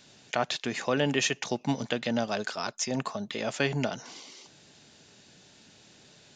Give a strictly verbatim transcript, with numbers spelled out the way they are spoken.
Stadt durch holländische Truppen unter General Gratien konnte er verhindern.